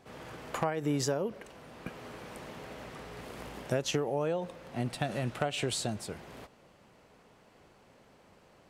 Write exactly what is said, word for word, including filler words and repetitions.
Pry these out. That's your oil and, and pressure sensor.